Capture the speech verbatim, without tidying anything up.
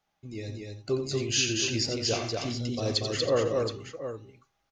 今年登进士第三甲第一百九十二名。